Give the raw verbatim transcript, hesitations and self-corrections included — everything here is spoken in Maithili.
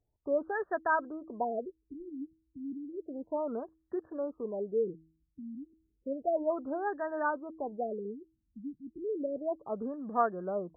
तेसर शताब्दीक बाद तीर्थक विषय में किछु नहीं सुनल गेल। हुनका यौधेय गणराज्य कब्जा लेल जे अपनी मौर्यक अधीन भऽ गेलथि।